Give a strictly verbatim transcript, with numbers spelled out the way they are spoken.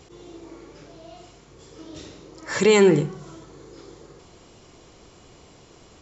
хренли